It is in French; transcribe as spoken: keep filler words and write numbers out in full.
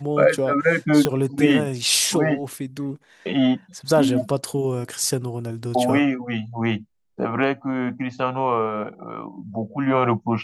Bon, Ouais, tu c'est vois, vrai que sur le terrain, oui, il oui, chauffe et tout. il- C'est pour ça que j'aime il- pas trop euh, Cristiano Ronaldo, tu vois. oui, oui, oui. C'est vrai que Cristiano, euh, euh, beaucoup lui ont reproché